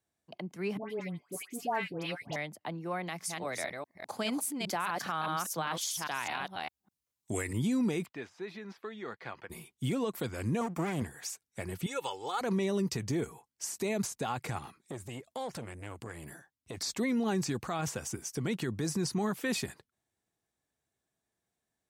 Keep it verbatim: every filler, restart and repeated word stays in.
and three hundred sixty-five day returns on your next order. Quince.com slash style. When you make decisions for your company, you look for the no-brainers. And if you have a lot of mailing to do, Stamps dot com is the ultimate no-brainer. It streamlines your processes to make your business more efficient.